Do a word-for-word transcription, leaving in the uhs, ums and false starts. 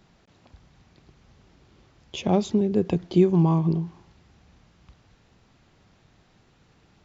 частный детектив магнум